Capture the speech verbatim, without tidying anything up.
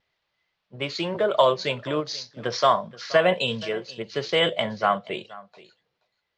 The single also includes the song "Seven Angels" with Cecile and Zamfir.